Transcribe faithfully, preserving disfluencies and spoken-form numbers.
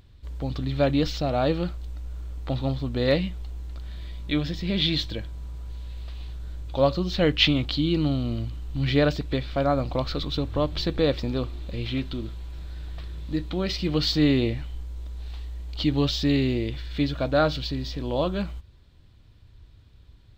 ponto livraria saraiva ponto com ponto br e você se registra. Coloca tudo certinho aqui, não, não gera C P F, faz nada não, coloca o seu, seu próprio C P F, entendeu? R G e tudo. Depois que você que você fez o cadastro, você se loga.